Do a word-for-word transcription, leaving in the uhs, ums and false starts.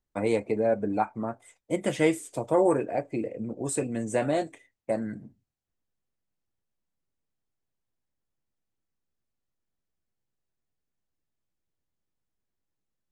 فهي كده باللحمة. انت شايف تطور الاكل انه وصل من زمان كان.